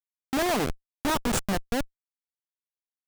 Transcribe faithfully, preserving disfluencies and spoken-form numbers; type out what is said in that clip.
No, not this method.